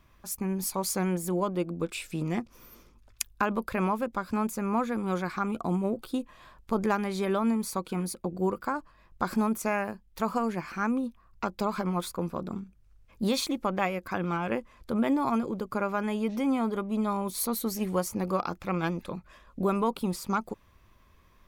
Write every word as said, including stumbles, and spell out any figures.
własnym sosem z łodyg bociwiny, albo kremowe, pachnące morzem i orzechami omułki, podlane zielonym sokiem z ogórka, pachnące trochę orzechami, a trochę morską wodą. Jeśli podaję kalmary, to będą one udekorowane jedynie odrobiną sosu z ich własnego atramentu, głębokim w smaku.